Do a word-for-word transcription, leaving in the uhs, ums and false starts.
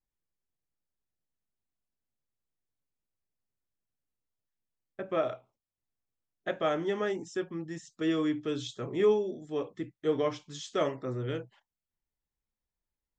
Epá, epá, a minha mãe sempre me disse para eu ir para a gestão. E eu vou, tipo, eu gosto de gestão, estás a ver?